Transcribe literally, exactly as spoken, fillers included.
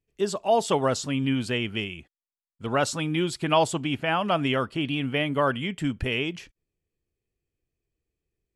is also Wrestling News A V. The Wrestling News can also be found on the Arcadian Vanguard YouTube page,